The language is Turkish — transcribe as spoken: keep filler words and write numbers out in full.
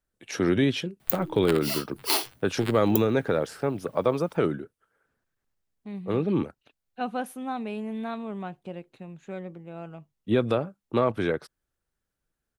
çürüdüğü için daha kolay öldürürüm. Ya çünkü ben buna ne kadar sıksam adam zaten ölüyor. Hı hı. Anladın mı? Kafasından, beyninden vurmak gerekiyormuş. Öyle biliyorum. Ya da ne yapacaksın?